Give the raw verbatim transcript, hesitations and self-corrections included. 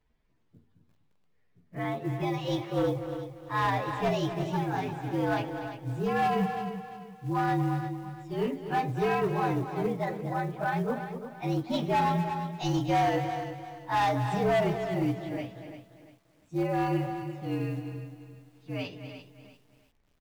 right? It's going to equal, uh, it's going to equal something like, it's going to be like zero, one, two, right? zero, one, two, that's one triangle. And you keep going, and you go uh, zero, two, three. zero, two, three.